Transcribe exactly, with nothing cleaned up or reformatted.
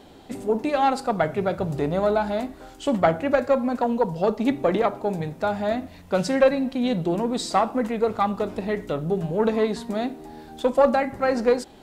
चालीस आवर्स का battery backup देने वाला है। सो बैटरी बैकअप मैं कहूँगा बहुत ही बढ़िया आपको मिलता है, कंसिडरिंग कि ये दोनों भी साथ में ट्रिगर काम करते हैं, टर्बो मोड है इसमें। So for that price guys